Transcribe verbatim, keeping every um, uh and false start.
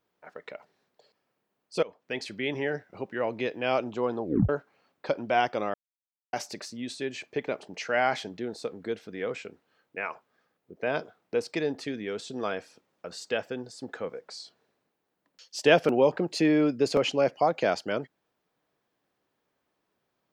Africa. So thanks for being here. I hope you're all getting out, enjoying the water, cutting back on our plastics usage, picking up some trash, and doing something good for the ocean. Now, with that, let's get into the ocean life of Stefan Simkovics. Stefan, welcome to this Ocean Life podcast, man.